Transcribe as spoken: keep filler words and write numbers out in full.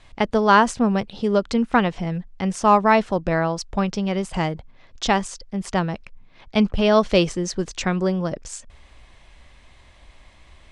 At the last moment he looked in front of him and saw rifle barrels pointing at his head, chest, and stomach, and pale faces with trembling lips.